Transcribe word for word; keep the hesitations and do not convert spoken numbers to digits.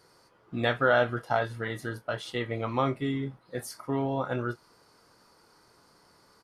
Never advertise razors by shaving a monkey, it's cruel and re-